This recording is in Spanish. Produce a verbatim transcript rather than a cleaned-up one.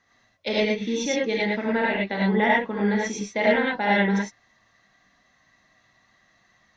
El edificio tiene forma rectangular con una cisterna para almacenar